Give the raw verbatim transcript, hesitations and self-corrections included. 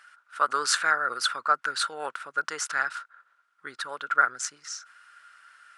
For those pharaohs forgot the sword for the distaff, retorted Ramesses.